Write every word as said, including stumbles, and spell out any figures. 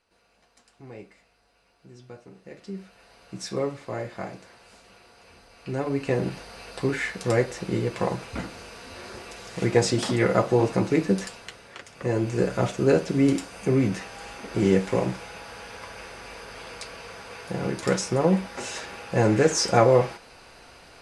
make this button active, it's verify hide. Now we can push write EEPROM. We can see here upload completed, and uh, after that we read EEPROM. Now we press no, and that's our